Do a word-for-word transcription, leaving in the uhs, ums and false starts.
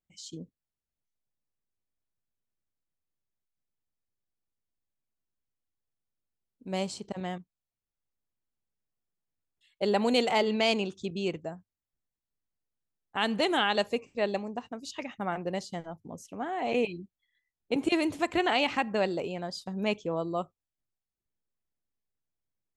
ماشي. ماشي تمام. الليمون الألماني الكبير ده. عندنا على فكرة الليمون ده، احنا مفيش حاجة احنا ما عندناش هنا في مصر، ما ايه. انت انت فاكرين اي حد ولا ايه؟ انا مش فاهماكي والله.